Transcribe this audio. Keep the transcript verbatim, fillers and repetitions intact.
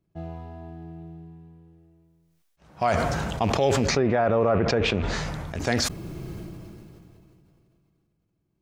Hi, I'm Paul from ClearGuard Auto Protection, and thanks.